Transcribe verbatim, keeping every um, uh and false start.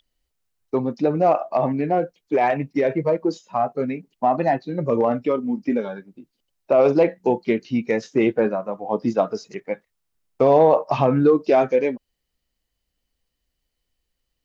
तो मतलब ना हमने ना प्लान किया कि भाई कुछ था तो नहीं वहां पे, नेचुरली ना भगवान की और मूर्ति लगा रखी थी। तो आई वाज लाइक ओके ठीक है, सेफ है, ज्यादा बहुत ही ज्यादा सेफ है। तो हम लोग क्या करें,